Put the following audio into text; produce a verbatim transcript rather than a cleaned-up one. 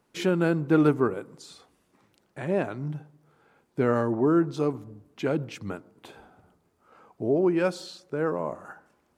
and deliverance, and there are words of judgment. Oh, yes, there are.